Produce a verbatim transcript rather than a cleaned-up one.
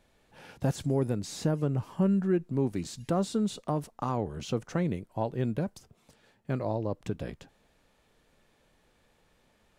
That's more than seven hundred movies, dozens of hours of training, all in-depth and all up to date.